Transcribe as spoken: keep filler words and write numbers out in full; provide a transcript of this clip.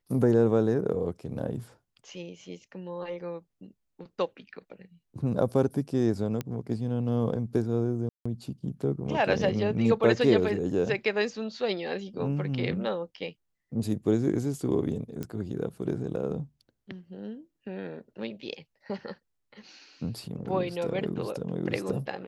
Bailar ballet, oh, qué nice. Sí, sí, es como algo utópico para mí. Aparte que eso, ¿no? Como que si uno no empezó desde muy chiquito, como Claro, o que sea, yo ni digo, por pa' eso qué, ya o pues sea, ya. se quedó en un sueño, así como, porque Ujú. no, ¿qué? Sí, por eso, eso estuvo bien escogida por ese lado. Ujú, mm, muy bien. Sí, me Bueno, a gusta, me ver, tú gusta, me gusta. pregúntame.